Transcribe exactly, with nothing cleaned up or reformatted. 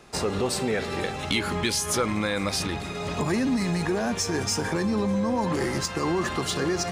До смерти. Их бесценное наследие. Военная миграция сохранила многое из того, что в советском